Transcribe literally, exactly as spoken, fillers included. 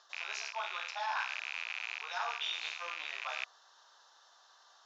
So this is going to attack without being impregnated by